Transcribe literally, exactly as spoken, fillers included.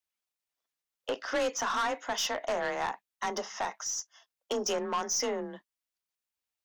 It creates a high-pressure area and affects Indian monsoon.